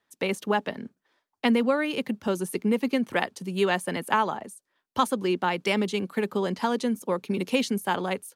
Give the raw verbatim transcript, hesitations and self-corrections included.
based weapon, and they worry it could pose a significant threat to the U S and its allies, possibly by damaging critical intelligence or communications satellites